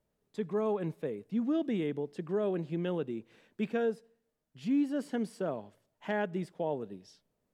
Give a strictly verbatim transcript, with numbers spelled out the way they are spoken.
to grow in faith. You will be able to grow in humility because Jesus himself had these qualities.